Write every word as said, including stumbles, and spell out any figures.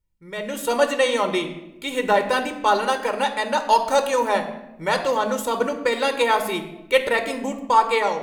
ਮੈਨੂੰ ਸਮਝ ਨਹੀਂ ਆਉਂਦੀ ਕਿ ਹਦਾਇਤਾਂ ਦੀ ਪਾਲਣਾ ਕਰਨਾ ਇੰਨਾ ਔਖਾ ਕਿਉਂ ਹੈ। ਮੈਂ ਤੁਹਾਨੂੰ ਸਭ ਨੂੰ ਪਹਿਲਾਂ ਕਿਹਾ ਸੀ ਕਿ ਟ੍ਰੈਕਿੰਗ ਬੂਟ ਪਾ ਕੇ ਆਓ।